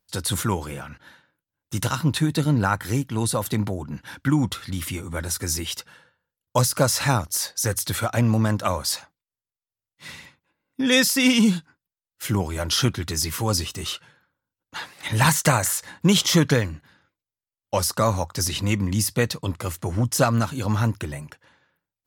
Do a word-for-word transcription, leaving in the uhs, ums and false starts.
zu Florian. Die Drachentöterin lag reglos auf dem Boden. Blut lief ihr über das Gesicht. Oskars Herz setzte für einen Moment aus. »Lissy!« Florian schüttelte sie vorsichtig. »Lass das! Nicht schütteln!« Oskar hockte sich neben Lisbeth und griff behutsam nach ihrem Handgelenk.